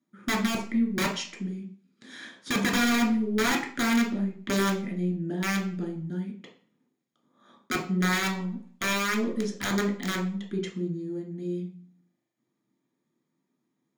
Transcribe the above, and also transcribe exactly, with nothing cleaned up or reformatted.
Perhaps you watched me, so that I walked by by day and a man by night. But now all is at an end between you and me.